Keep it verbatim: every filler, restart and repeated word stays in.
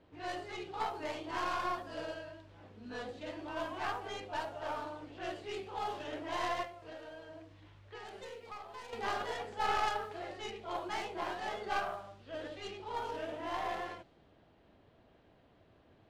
Je suis trop feignade, monsieur ne me regardez pas tant, je suis trop jeunette. Je suis trop feignade ça, je suis trop feignade là, je suis trop jeunette.